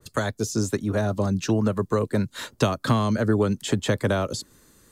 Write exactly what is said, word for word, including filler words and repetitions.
practices that you have on jewel never broken dot com. Everyone should check it out.